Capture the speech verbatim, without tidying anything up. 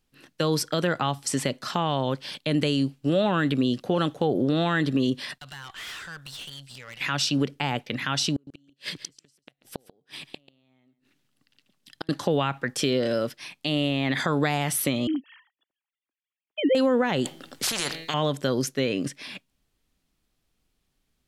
those other officers had called and they warned me, quote unquote, warned me about her behavior and how she would act and how she would be disrespectful and uncooperative and harassing. They were right. She did all of those things.